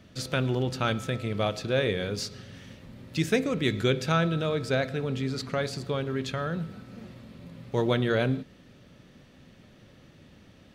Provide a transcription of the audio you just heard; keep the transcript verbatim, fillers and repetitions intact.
to spend a little time thinking about today is, do you think it would be a good time to know exactly when Jesus Christ is going to return? Or when your end